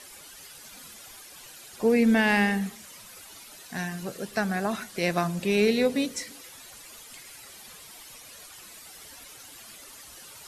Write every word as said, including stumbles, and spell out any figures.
kui me võtame lahti evangeeliumid,